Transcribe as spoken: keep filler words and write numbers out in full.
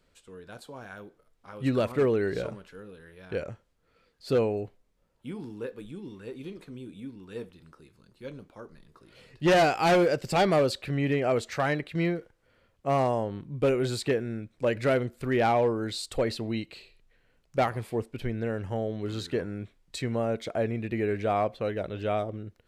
story. That's why I I was you left earlier, so yeah, so much earlier, yeah, yeah. So you lit, but you lit. You didn't commute. You lived in Cleveland. You had an apartment in Cleveland. Yeah, I at the time I was commuting. I was trying to commute, um, but it was just getting like driving three hours twice a week, back and forth between there and home was just getting too much. I needed to get a job, so I got a job and